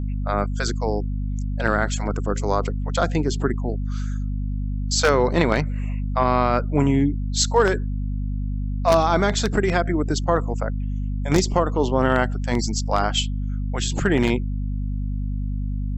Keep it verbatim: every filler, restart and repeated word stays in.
uh, physical interaction with the virtual object, which I think is pretty cool. So anyway, uh, when you squirt it, uh, I'm actually pretty happy with this particle effect. And these particles will interact with things and splash, which is pretty neat.